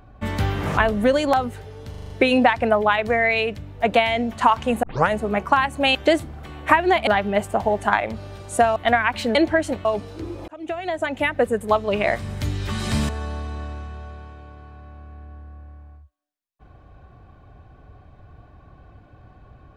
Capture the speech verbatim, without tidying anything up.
I really love being back in the library, again, talking sometimes with my classmates, just having that I've missed the whole time. So interaction in person, oh, come join us on campus, it's lovely here.